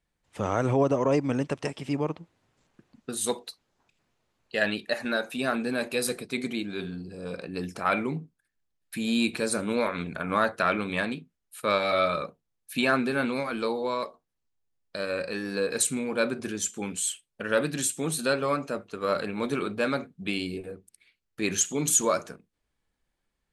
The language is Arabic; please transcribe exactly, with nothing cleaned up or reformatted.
فهل هو ده قريب من اللي انت بتحكي فيه برضو؟ بالظبط. يعني احنا في عندنا كذا كاتيجوري لل... للتعلم، في كذا نوع من انواع التعلم يعني. ففي عندنا نوع اللي هو آه، اللي اسمه رابid ريسبونس. الرابid ريسبونس ده اللي هو انت بتبقى الموديل قدامك بي بيرسبونس وقتا.